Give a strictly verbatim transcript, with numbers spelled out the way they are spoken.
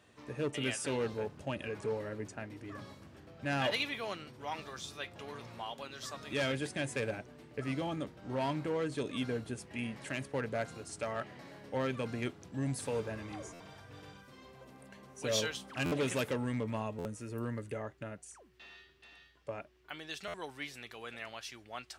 The hilt of his sword will point at a door every time you beat him. Now, I think if you go in wrong doors, it's like doors with moblins or something. Yeah, I was just gonna say that. If you go in the wrong doors, you'll either just be transported back to the start, or there'll be rooms full of enemies. So I know there's like a room of moblins, there's a room of dark nuts, but I mean, there's no real reason to go in there unless you want to